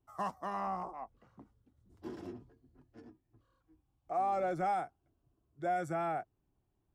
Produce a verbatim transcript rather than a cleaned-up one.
Ha ha! Oh, that's hot. That's hot.